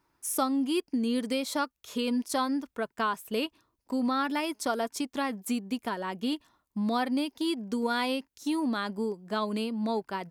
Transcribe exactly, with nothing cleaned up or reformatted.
सङ्गीत निर्देशक खेमचन्द प्रकाशले कुमारलाई चलचित्र जिद्दीका लागि मरने की दुआएँ क्यूँ मागूँ गाउने मौका दिए।